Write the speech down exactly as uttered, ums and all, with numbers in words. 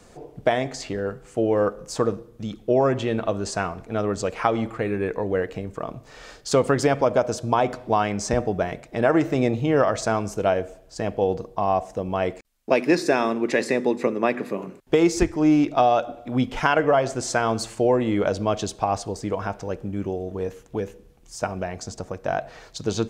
banks here for sort of the origin of the sound. In other words, like how you created it or where it came from. So for example, I've got this mic line sample bank, and everything in here are sounds that I've sampled off the mic. Like this sound, which I sampled from the microphone. Basically, uh, we categorize the sounds for you as much as possible so you don't have to like noodle with, with sound banks and stuff like that. So there's a